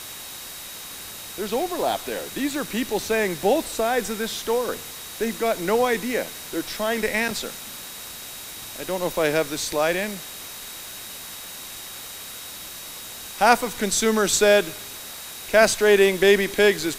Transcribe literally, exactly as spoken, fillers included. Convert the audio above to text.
There's overlap there. These are people saying both sides of this story. They've got no idea. They're trying to answer. I don't know if I have this slide in. Half of consumers said castrating baby pigs is